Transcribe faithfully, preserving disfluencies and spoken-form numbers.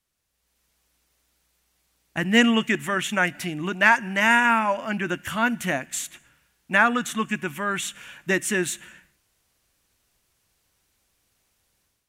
And then look at verse nineteen. Look, not now under the context. Now let's look at the verse that says,